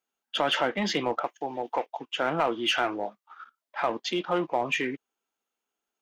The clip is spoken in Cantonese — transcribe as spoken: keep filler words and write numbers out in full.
在財經事務及庫務局局長劉怡翔和投資推廣署